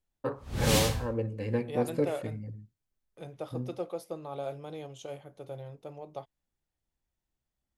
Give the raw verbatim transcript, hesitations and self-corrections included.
آه، هعمل هناك يعني انت ماستر انت في. انت خطتك اصلا على المانيا، مش اي حتة تانية، يعني انت موضح.